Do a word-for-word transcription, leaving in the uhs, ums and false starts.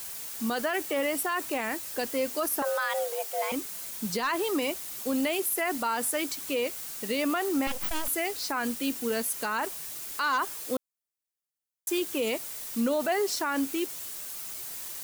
mother Teresa के कतेको सम्मान भेटलनि जाहि में उन्नीस सौ बासठ के रेमन मैग्सेसे शांति पुरस्कार आ उन्नीस सौ अस्सी के नोबेल शांति